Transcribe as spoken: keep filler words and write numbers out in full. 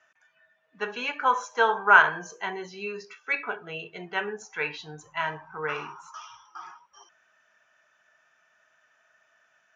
The vehicle still runs and is used frequently in demonstrations and parades.